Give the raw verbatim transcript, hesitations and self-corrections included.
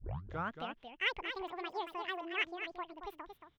Drop it. I put my hand over my ear so that I will not hear a report of the pistol.